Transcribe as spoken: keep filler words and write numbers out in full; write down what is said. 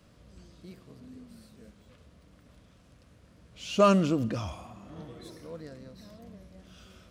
Sons of God.